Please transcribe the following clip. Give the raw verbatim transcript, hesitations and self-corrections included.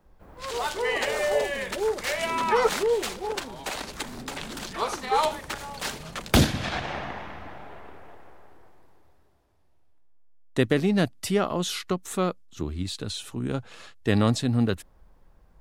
Steh auf! Der Berliner Tierausstopfer, so hieß das früher, der neunzehnhundert